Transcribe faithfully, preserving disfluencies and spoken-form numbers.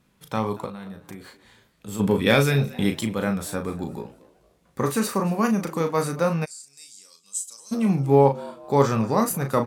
та виконання тих зобов'язань, які бере на себе Google. Процес формування такої бази даних не є одностороннім, бо кожен власник